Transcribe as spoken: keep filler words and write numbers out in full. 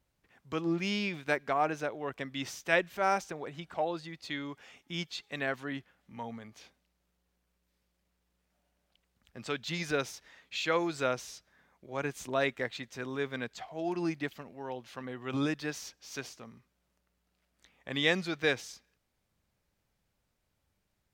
Believe that God is at work and be steadfast in what he calls you to each and every moment. And so Jesus shows us what it's like actually to live in a totally different world from a religious system. And he ends with this.